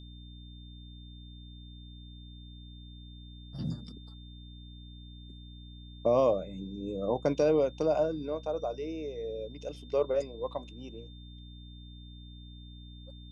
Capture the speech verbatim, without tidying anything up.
اه يعني هو كان طلع طلع قال ان هو اتعرض عليه مئة ألف دولار، باين رقم كبير يعني.